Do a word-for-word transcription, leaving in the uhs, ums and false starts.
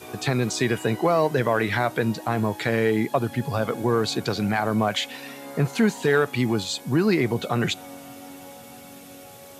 the tendency to think, well, they've already happened. I'm okay. Other people have it worse. It doesn't matter much. And through therapy was really able to understand